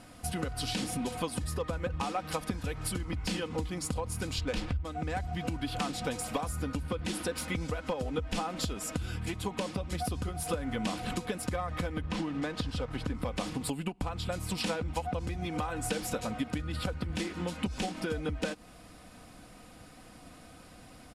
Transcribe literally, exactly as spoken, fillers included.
Rap zu schießen, doch versuchst dabei mit aller Kraft den Dreck zu imitieren und klingst trotzdem schlecht. Man merkt, wie du dich anstrengst, was denn? Du verlierst selbst gegen Rapper ohne Punches. Retro-Gott hat mich zur Künstlerin gemacht. Du kennst gar keine coolen Menschen, schreib ich den Verdacht. Und so wie du Punchlines zu schreiben, braucht man minimalen Selbstwert. Dann gewinne ich halt im Leben und du Punkte in dem Bett.